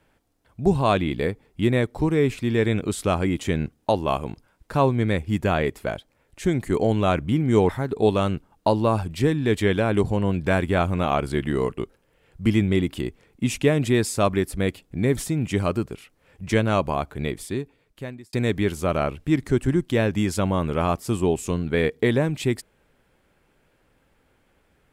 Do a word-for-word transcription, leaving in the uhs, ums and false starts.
Bu haliyle yine Kureyşlilerin ıslahı için Allah'ım kavmime hidayet ver. Çünkü onlar bilmiyor had olan Allah Celle Celaluhu'nun dergahını arz ediyordu. Bilinmeli ki işkenceye sabretmek nefsin cihadıdır. Cenab-ı Hak nefsi kendisine bir zarar, bir kötülük geldiği zaman rahatsız olsun ve elem çeksin